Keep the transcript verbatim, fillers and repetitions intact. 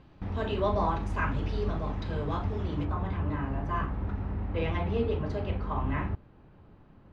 พอดีว่าบอสสั่งให้พี่มาบอกเธอว่าพรุ่งนี้ไม่ต้องมาทำงานแล้วจ้ะเดี๋ยวยังไงพี่ให้เด็กมาช่วยเก็บของนะ